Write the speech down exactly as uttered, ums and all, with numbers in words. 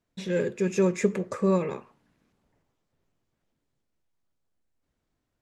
是就只有去补课了。